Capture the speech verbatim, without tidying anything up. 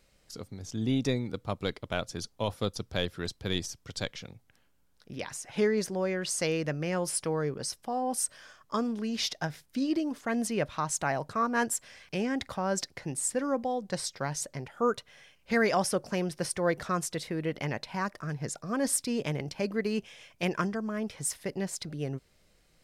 of misleading the public about his offer to pay for his police protection. Yes, Harry's lawyers say the Mail's story was false, unleashed a feeding frenzy of hostile comments, and caused considerable distress and hurt. Harry also claims the story constituted an attack on his honesty and integrity and undermined his fitness to be in.